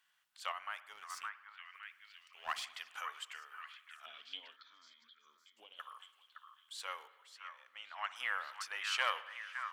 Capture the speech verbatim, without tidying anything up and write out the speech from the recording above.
So I might go to see the Washington Post or uh, New York Times or whatever. So, I mean, on here, on today's show,